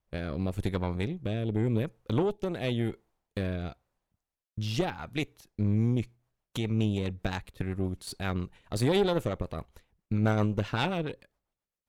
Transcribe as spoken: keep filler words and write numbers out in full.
Eh, om man får tycka vad man vill, bä eller bu om det. Låten är ju eh, jävligt mycket mer back to the roots än... Alltså jag gillade förra plattan. Men det här